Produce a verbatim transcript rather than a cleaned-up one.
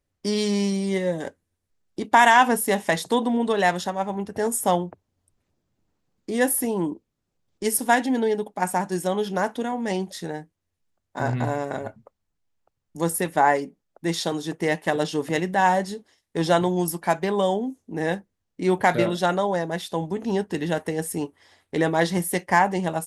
E, e parava-se a festa, todo mundo olhava, chamava muita atenção. E assim, isso vai diminuindo com o passar dos anos naturalmente, né? Uhum. A, a- você vai deixando de ter aquela jovialidade. Eu já não uso cabelão, né? E o cabelo Certo. já não é mais tão bonito, ele já tem assim, ele é mais ressecado em relação